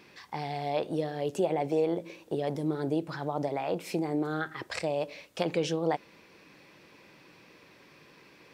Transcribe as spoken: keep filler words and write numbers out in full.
Euh, il a été à la ville et a demandé pour avoir de l'aide. Finalement, après quelques jours, la